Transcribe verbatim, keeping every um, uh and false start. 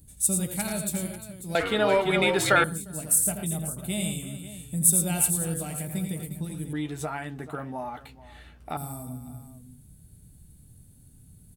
So they kind of took, like, like you know like, what, you we know need what to start need, like stepping up our game, and so that's where like I think they completely redesigned the Grimlock. Um,